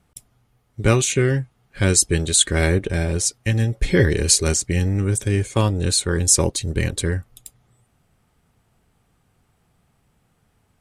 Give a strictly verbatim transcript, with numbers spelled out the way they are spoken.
Belcher has been described as "an imperious lesbian with a fondness for insulting banter".